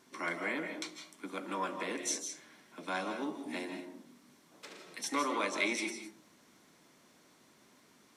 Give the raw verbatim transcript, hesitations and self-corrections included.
program. We've got nine beds available, and it's not always easy